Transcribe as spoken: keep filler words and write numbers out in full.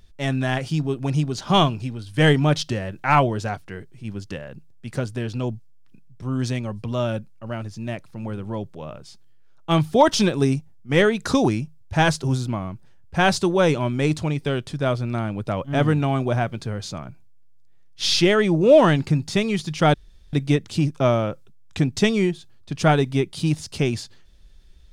and that he w- when he was hung, he was very much dead, hours after he was dead, because there's no bruising or blood around his neck from where the rope was. Unfortunately, Mary Cooey, passed, who's his mom, passed away on May twenty-third, two thousand nine without mm. ever knowing what happened to her son. Sherry Warren continues to try to get Keith, uh, continues to try to get Keith's case